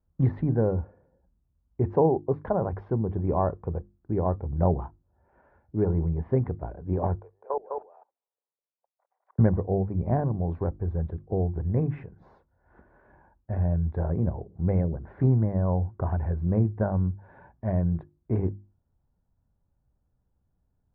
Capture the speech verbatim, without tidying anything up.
you see the, it's all, it's kind of like similar to the ark of the, the Ark of Noah, really, when you think about it. The Ark of Noah, remember, all the animals represented all the nations. And, uh, you know, male and female, God has made them, and it